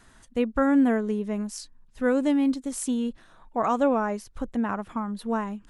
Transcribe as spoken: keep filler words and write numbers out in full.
They burn their leavings, throw them into the sea, or otherwise put them out of harm's way.